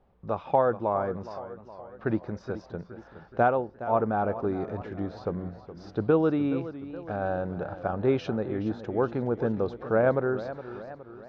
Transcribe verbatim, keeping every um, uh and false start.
the hard lines pretty consistent. That'll automatically introduce some stability and a foundation that you're used to working within, those parameters.